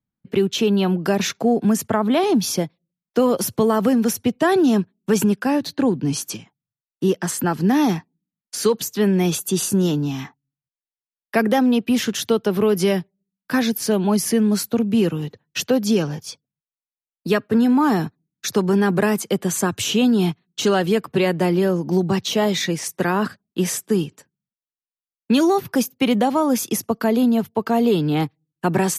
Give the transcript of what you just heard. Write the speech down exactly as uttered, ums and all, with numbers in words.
приучением к горшку мы справляемся, то с половым воспитанием возникают трудности. И основная — собственное стеснение. Когда мне пишут что-то вроде «кажется, мой сын мастурбирует, что делать?», я понимаю, чтобы набрать это сообщение, человек преодолел глубочайший страх и стыд. Неловкость передавалась из поколения в поколение, обрастая